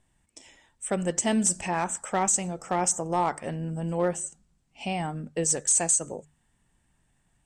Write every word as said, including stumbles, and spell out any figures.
From the Thames Path, crossing across the loch in the north Ham is accessible.